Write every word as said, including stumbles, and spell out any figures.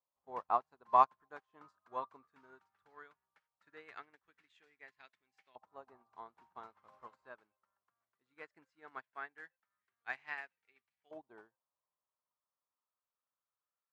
for Outside the Box Productions. Welcome to another tutorial. Today I'm going to quickly show you guys how to install plugins onto Final Cut Pro seven. As you guys can see on my Finder, I have a folder